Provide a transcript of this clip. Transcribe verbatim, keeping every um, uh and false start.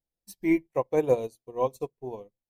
High-speed propellers were also poor.